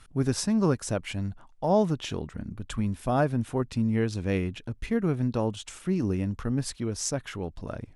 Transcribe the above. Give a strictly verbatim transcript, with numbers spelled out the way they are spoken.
With a single exception, all the children between five and fourteen years of age appear to have indulged freely in promiscuous sexual play.